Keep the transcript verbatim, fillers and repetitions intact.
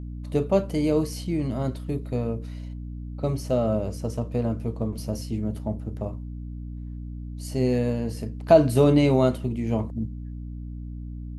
De pâtes et il y a aussi une, un truc euh, comme ça, ça s'appelle un peu comme ça si je me trompe pas. C'est euh, c'est calzone ou un truc du genre.